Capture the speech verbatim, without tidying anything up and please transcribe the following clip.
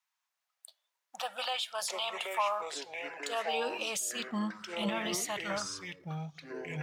The village was named for W A Seton, an early settler.